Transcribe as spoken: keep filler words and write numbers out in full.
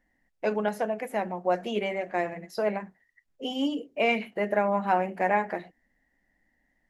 en una zona que se llama Guatire, de acá de Venezuela, y este, trabajaba en Caracas.